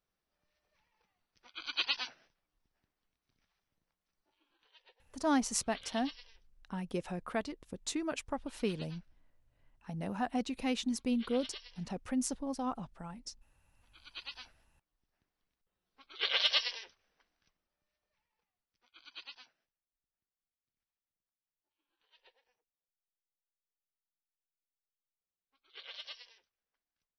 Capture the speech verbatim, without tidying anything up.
That I suspect her, I give her credit for too much proper feeling. I know her education has been good, and her principles are upright.